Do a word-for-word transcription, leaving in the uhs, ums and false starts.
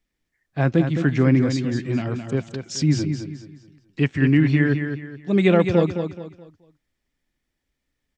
And thank, and you, thank for you for joining us here in our fifth, fifth season. season. If you're if new you're here, here, let me get, let our, me get plug. our plug.